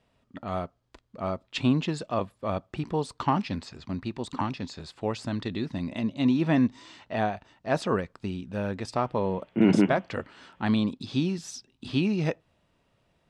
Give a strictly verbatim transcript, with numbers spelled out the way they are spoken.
uh, uh, changes of uh, people's consciences, when people's consciences force them to do things. And and even uh, Esserich, the, the Gestapo mm-hmm. inspector, I mean, he's he